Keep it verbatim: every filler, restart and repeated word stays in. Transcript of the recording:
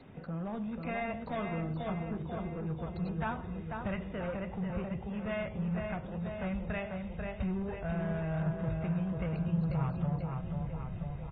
tecnologiche colgono diciamo, l'opportunità per essere competitive in un mercato sempre più eh, fortemente innovato.